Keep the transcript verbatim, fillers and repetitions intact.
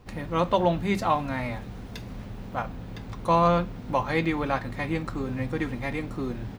โอเคแล้วตกลงพี่จะเอาไงอ่ะแบบก็บอกให้ดิวเวลาถึงแค่เที่ยงคืนเลยก็ดิวถึงแค่เที่ยงคืน